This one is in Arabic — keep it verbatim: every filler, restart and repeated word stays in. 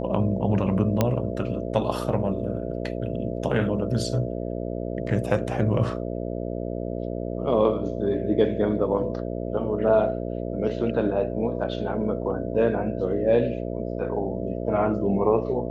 وقام قام ضرب النار، قامت الطلقة خرمة ال- الطاقية اللي هو لابسها. كانت حتة حلوة أوي. اه بس دي كانت جامدة برضه. لما بقول لها لما قلت له انت اللي هتموت عشان عمك وهدان عنده عيال وانت والتاني عنده مراته